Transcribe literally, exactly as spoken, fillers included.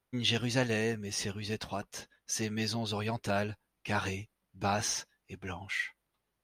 Jérusalem et ses rues étroites, ses maisons orientales, carrées, basses et blanches.